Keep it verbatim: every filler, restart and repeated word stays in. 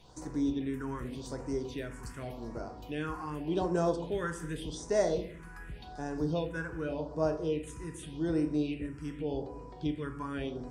to be the new norm, just like the H E F was talking about. Now, um, we don't know, of course, if this will stay, and we hope that it will, but it's it's really neat, and people people are buying